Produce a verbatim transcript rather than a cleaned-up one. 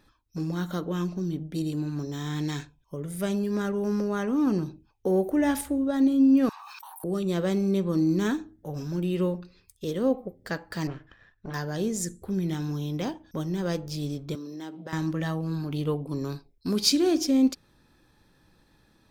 mu mwaka gwa nkumi bbiri mu munaana oluvannyuma lw'omuwala ono okulafuubana ennyo okuwonya banne bonna omuliro era okukkakkana ng'abayizi kkumi na mwenda bonna bajjiiridde mu nnabbambula w'omuliro guno. Mu kiro eky'enti